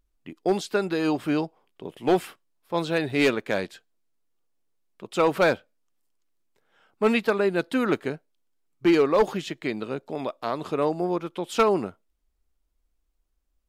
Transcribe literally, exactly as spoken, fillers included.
die ons ten deel viel tot lof van zijn heerlijkheid. Tot zover. Maar niet alleen natuurlijke, biologische kinderen konden aangenomen worden tot zonen.